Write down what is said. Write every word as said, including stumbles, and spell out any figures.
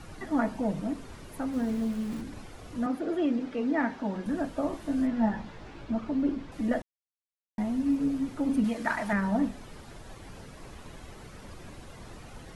hát hoài cổ ấy, xong rồi nó giữ gìn những cái nhà cổ rất là tốt, cho nên là nó không bị lẫn cái công trình hiện đại vào ấy.